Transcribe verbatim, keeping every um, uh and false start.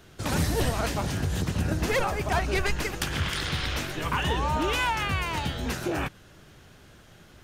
Das ist mir doch egal, geh weg, geh weg! Jawohl! Yeah!